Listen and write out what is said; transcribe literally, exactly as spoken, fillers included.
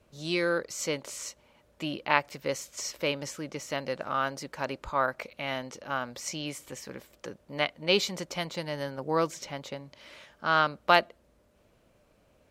year since the activists famously descended on Zuccotti Park and um, seized the sort of the na- nation's attention and then the world's attention. Um, but